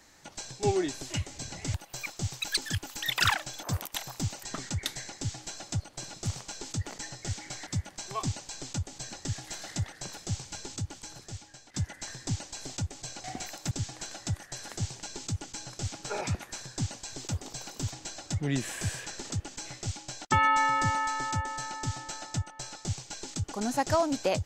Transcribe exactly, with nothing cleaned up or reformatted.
もう無理です。無理です。この坂を見て